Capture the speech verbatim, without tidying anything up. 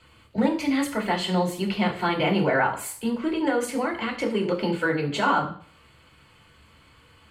LinkedIn has professionals you can't find anywhere else, including those who aren't actively looking for a new job,